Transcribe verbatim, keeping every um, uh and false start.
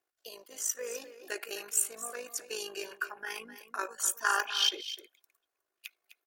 In this way, the game simulates being in command of a starship.